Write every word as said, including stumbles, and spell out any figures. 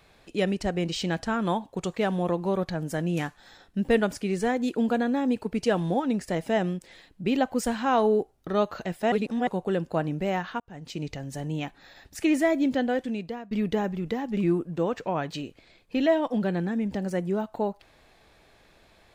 ya mita bendi ishirini na tano kutokea Morogoro, Tanzania. Mpendwa msikilizaji, ungana nami kupitia Morning Star F M, bila kusahau Rock F M kule mkoani Mbeya hapa nchini Tanzania. Msikilizaji, mtandao wetu ni w w w dot org. Hii leo ungana nami mtangazaji wako